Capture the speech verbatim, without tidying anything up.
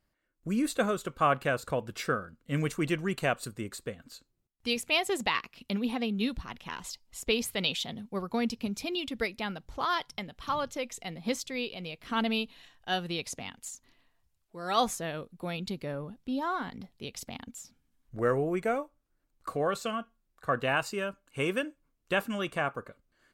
We used to host a podcast called The Churn, in which we did recaps of The Expanse. The Expanse is back, and we have a new podcast, Space the Nation, where we're going to continue to break down the plot and the politics and the history and the economy of The Expanse. We're also going to go beyond The Expanse. Where will we go? Coruscant? Cardassia? Haven? Definitely Caprica.